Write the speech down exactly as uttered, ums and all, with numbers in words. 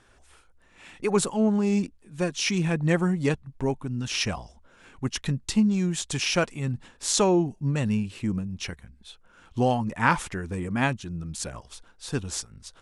It was only that she had never yet broken the shell, which continues to shut in so many human chickens, long after they imagine themselves citizens